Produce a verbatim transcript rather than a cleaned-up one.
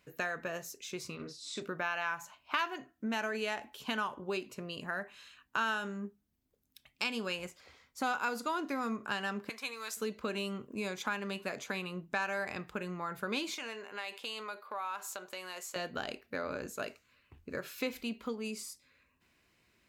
the therapist. She seems super badass. Haven't met her yet. Cannot wait to meet her. Um, anyways, so I was going through them and I'm continuously putting, you know, trying to make that training better and putting more information. And, and I came across something that said like there was like either fifty police